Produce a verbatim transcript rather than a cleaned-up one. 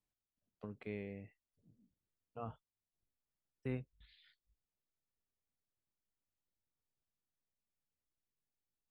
porque no, sí,